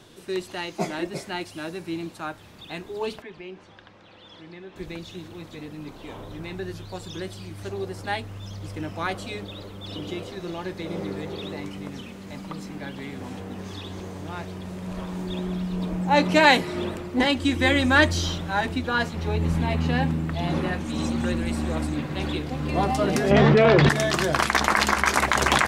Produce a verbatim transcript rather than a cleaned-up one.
first aid, know the snakes, know the venom type, and always prevent. Remember, prevention is always better than the cure. Remember, there's a possibility you fiddle with a snake, he's going to bite you, inject you with a lot of venom, you're allergic to the antivenom, and things can go very wrong. Right. Okay, thank you very much. I hope you guys enjoyed the snake show, and uh, please enjoy the rest of your afternoon. Thank you. Thank you.